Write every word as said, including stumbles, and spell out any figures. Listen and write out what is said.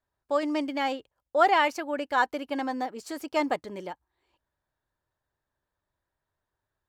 അപ്പോയിന്റ്മെന്റിനായി ഒരാഴ്ച കൂടി കാത്തിരിക്കണമെന്ന് വിശ്വസിക്കാൻ പറ്റുന്നില്ല.